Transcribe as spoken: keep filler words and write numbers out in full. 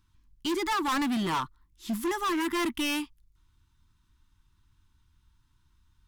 இதுதான் வானவில்லா? இவ்வளவு அழகா இருக்கே!